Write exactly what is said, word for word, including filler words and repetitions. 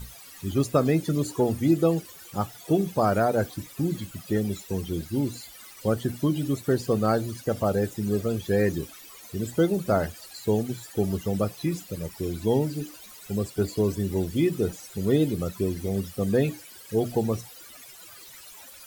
E justamente nos convidam a comparar a atitude que temos com Jesus com a atitude dos personagens que aparecem no Evangelho e nos perguntar se somos como João Batista, Mateus onze, como as pessoas envolvidas com ele, Mateus onze também, ou como as